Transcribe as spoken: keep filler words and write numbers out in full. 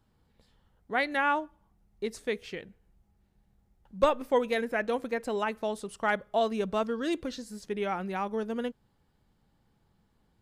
Right now, it's fiction. But before we get into that, don't forget to like, follow, subscribe, all the above. It really pushes this video out in the algorithm. And